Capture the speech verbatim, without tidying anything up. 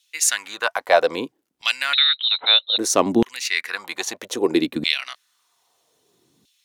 സംഗീത academy Mannar ഒരു സമ്പൂർണ്ണ ശേഖരം വികസിപ്പിച്ചുകൊണ്ടിരിക്കുകയാണ്.